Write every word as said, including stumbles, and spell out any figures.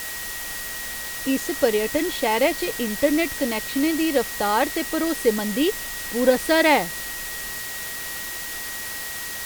इस पर्यटन शैह्रै च इंटरनैट्ट कनैक्शनें दी रफ्तार ते भरोसेमंदी पुरअसर ऐ।